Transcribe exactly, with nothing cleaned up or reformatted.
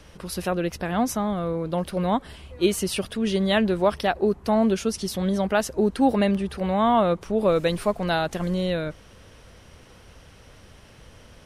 pour se faire de l'expérience hein, dans le tournoi. Et c'est surtout génial de voir qu'il y a autant de choses qui sont mises en place autour même du tournoi pour, bah, une fois qu'on a terminé... Euh,